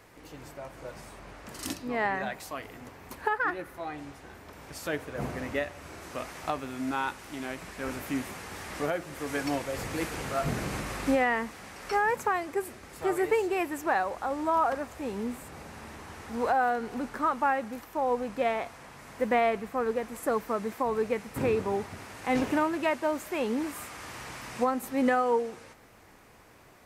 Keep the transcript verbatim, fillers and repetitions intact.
stuff that's not yeah. really that exciting. We did find the sofa that we're going to get, but other than that, you know, there was a few. We're hoping for a bit more, basically. But yeah, no, it's fine because because the thing is as well, a lot of things um, we can't buy before we get the bed, before we get the sofa, before we get the table, and we can only get those things once we know